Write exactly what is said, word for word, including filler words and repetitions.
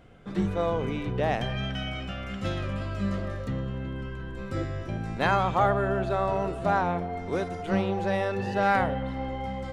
before he died. Now the harbor's on fire with dreams and desires.